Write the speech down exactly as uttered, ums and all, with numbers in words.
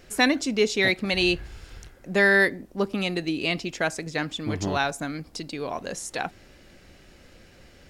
Senate Judiciary Committee, they're looking into the antitrust exemption, which mm-hmm. allows them to do all this stuff.